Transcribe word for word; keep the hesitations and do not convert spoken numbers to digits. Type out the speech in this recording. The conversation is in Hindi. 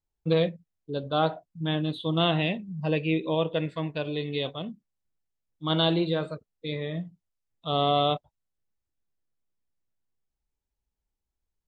है लद्दाख मैंने सुना है, हालांकि और कंफर्म कर लेंगे अपन। मनाली जा सकते हैं। आ,